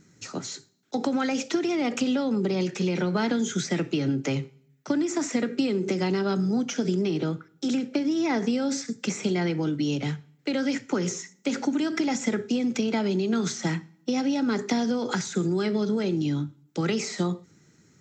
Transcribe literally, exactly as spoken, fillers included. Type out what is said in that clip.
hijos. O como la historia de aquel hombre al que le robaron su serpiente. Con esa serpiente ganaba mucho dinero y le pedía a Dios que se la devolviera. Pero después descubrió que la serpiente era venenosa y había matado a su nuevo dueño. Por eso